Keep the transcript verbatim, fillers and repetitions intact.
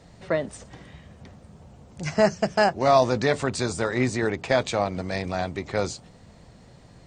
difference? Well, the difference is they're easier to catch on the mainland because